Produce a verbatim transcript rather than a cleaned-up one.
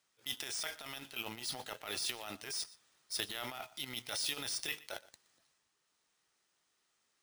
repite exactamente lo mismo que apareció antes, se llama imitación estricta.